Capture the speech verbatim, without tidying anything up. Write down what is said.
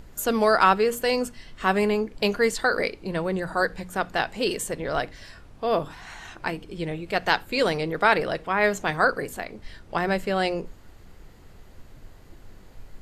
Some more obvious things, having an increased heart rate, you know, when your heart picks up that pace and you're like, oh, I, you know, you get that feeling in your body, like, why is my heart racing? Why am I feeling